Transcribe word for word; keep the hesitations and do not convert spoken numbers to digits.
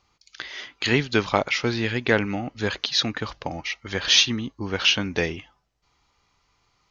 Griff devra choisir également vers qui son cœur penche, vers Shimi ou vers Shun-Day.